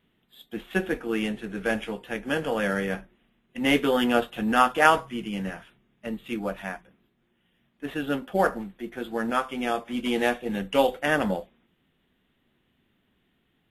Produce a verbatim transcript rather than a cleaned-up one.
specifically into the ventral tegmental area, enabling us to knock out B D N F and see what happens. This is important because we're knocking out B D N F in adult animal.